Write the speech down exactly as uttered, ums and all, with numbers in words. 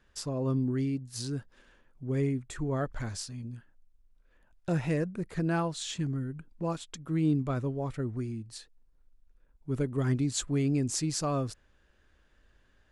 Solemn reeds waved to our passing. Ahead the canal shimmered, blotched green by the water weeds. With a grindy swing and seesaw of